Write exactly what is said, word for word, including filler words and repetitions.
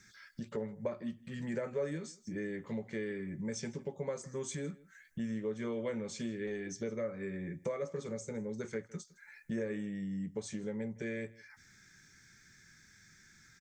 y, con, va- y, y mirando a Dios, eh, como que me siento un poco más lúcido y digo yo, bueno, sí, eh, es verdad, eh, todas las personas tenemos defectos y ahí posiblemente